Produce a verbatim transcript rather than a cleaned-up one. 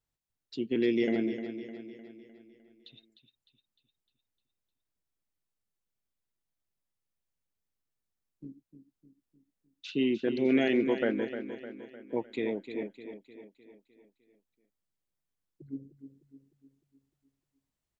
ठीक है, ले लिया मैंने। ठीक है, धोना इनको पहले। Okay okay okay okay.